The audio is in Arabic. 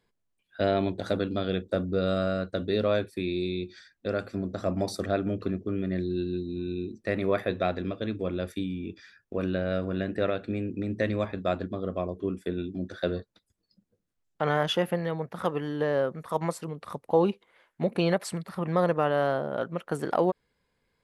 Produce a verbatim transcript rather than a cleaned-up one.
آه، منتخب المغرب. طب آه، طب ايه رأيك في ايه رأيك في منتخب مصر؟ هل ممكن يكون من التاني واحد بعد المغرب، ولا في ولا ولا انت إيه رأيك مين مين تاني واحد بعد المغرب على طول في المنتخبات؟ انا شايف ان منتخب ال- منتخب مصر منتخب قوي، ممكن ينافس منتخب المغرب على المركز الاول.